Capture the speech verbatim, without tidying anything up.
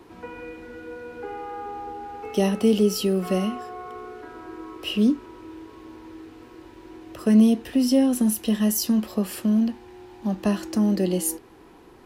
Gardez les yeux ouverts, puis prenez plusieurs inspirations profondes en partant de l'estomac.